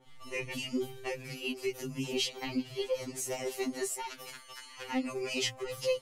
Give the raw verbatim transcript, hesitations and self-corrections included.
The king agreed with Umesh and hid himself in the sack, and Umesh quickly